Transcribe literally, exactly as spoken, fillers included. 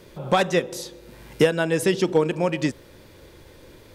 budget ya non-essential commodities.